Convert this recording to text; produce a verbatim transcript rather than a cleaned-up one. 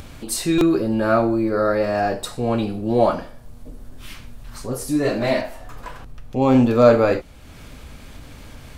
two, and now we are at twenty-one. So let's do that math. one divided by